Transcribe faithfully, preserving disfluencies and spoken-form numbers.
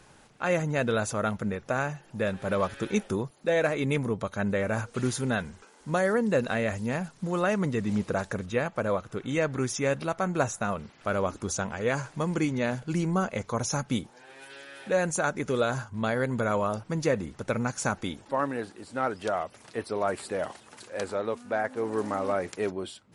Ayahnya adalah seorang pendeta, dan pada waktu itu, daerah ini merupakan daerah pedusunan. Myron dan ayahnya mulai menjadi mitra kerja pada waktu ia berusia delapan belas tahun, pada waktu sang ayah memberinya lima ekor sapi. Dan saat itulah Myron berawal menjadi peternak sapi. Farming is it's not a job, it's a lifestyle. As I look back over my life, it was